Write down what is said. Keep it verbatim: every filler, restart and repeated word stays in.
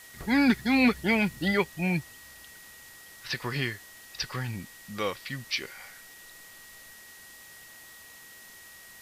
I think we're here. I think we're in the future.